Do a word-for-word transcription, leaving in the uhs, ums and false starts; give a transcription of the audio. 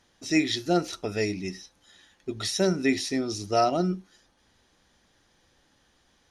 Tigejda n teqbaylit, ggten deg-s imezdaɣen.